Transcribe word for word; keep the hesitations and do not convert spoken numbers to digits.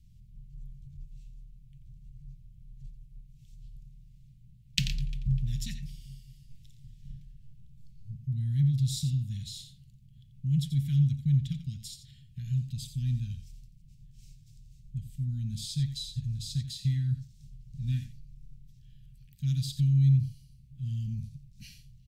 That's it. We were able to solve this. Once we found the quintuplets, it helped us find the, the four and the six and the six here. And that got us going. Um,